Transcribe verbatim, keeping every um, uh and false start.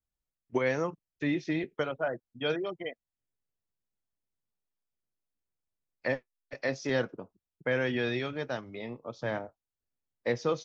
Bueno, sí, sí, pero o sea, yo digo que es, es cierto, pero yo digo que también, o sea, eso